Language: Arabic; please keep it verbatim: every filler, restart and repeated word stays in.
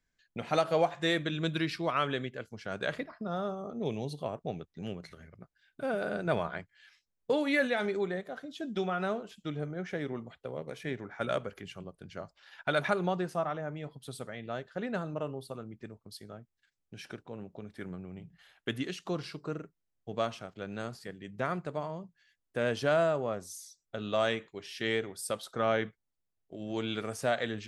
انه حلقه واحده بالمدري شو عامله مئة ألف مشاهده. اخي احنا نونو صغار، مو مثل مو مثل غيرنا، آه نواعي. ويلي عم يقول هيك اخي شدوا معنا، شدوا الهمه وشيروا المحتوى، شيروا الحلقه، بركي ان شاء الله بتنشاف. هلا الحلقه الماضيه صار عليها مئة وخمسة وسبعين لايك، خلينا هالمره نوصل ل مئتين وخمسين لايك. نشكركم ونكون كثير ممنونين. بدي اشكر شكر مباشر للناس يلي الدعم تبعهم تجاوز اللايك والشير والسبسكرايب والرسائل